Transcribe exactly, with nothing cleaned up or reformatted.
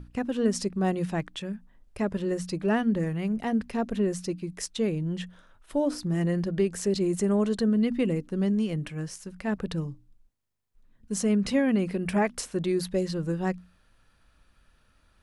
capitalistic manufacture, capitalistic landowning, and capitalistic exchange force men into big cities in order to manipulate them in the interests of capital. The same tyranny contracts the due space of the fact